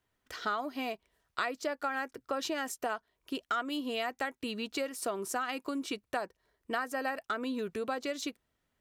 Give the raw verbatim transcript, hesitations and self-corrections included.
हांव हें, आयच्या काळांत कशें आसता की आमी हें आतां टिवीचेर सोंग्सा आयकून शिकतात ना जाल्यार आमी युट्यूबाचेर शिक